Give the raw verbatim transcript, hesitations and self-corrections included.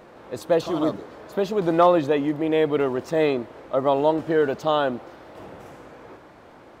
especially kind with of. especially with the knowledge that you've been able to retain over a long period of time.